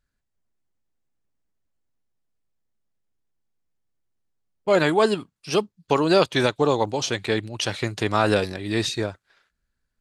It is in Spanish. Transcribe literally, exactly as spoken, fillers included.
Bueno, igual yo por un lado estoy de acuerdo con vos en que hay mucha gente mala en la iglesia,